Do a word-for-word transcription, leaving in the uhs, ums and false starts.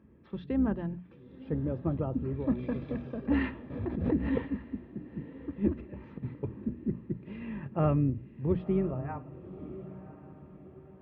Wo stehen wir denn? Schenk mir erstmal ein Glas Lego ein. ähm, wo stehen wir? Ja.